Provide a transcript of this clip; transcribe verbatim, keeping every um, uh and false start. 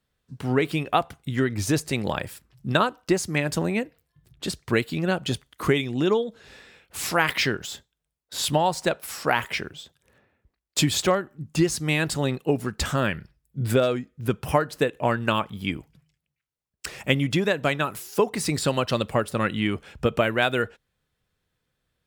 breaking up your existing life, not dismantling it, just breaking it up, just creating little fractures, small step fractures to start dismantling over time the, the parts that are not you. And you do that by not focusing so much on the parts that aren't you, but by rather